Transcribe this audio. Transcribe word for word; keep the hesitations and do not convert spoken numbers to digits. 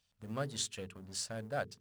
The magistrate will decide that.